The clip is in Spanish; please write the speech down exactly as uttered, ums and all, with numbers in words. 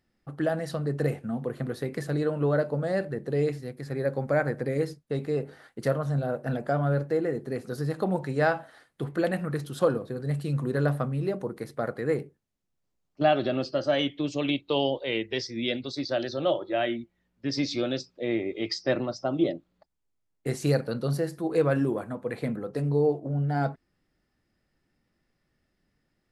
Los planes son de tres, ¿no? Por ejemplo, si hay que salir a un lugar a comer, de tres, si hay que salir a comprar, de tres, si hay que echarnos en la, en la cama a ver tele, de tres. Entonces es como que ya tus planes no eres tú solo, sino tienes que incluir a la familia porque es parte de. Claro, ya no estás ahí tú solito eh, decidiendo si sales o no, ya hay decisiones eh, externas también. Es cierto, entonces tú evalúas, ¿no? Por ejemplo, tengo una